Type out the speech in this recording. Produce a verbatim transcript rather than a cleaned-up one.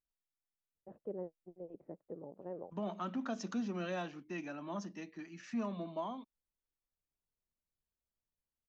Vers quelle année exactement, vraiment? Bon, en tout cas, ce que j'aimerais ajouter également, c'était qu'il fut un moment